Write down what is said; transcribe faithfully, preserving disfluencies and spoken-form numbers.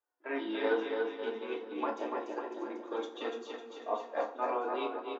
Yes, indeed, much and much questions of technology